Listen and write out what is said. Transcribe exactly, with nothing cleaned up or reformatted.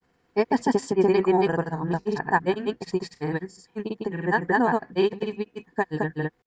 Esta serie tiene como protagonistas a Danny Stevens interpretando a David Haller.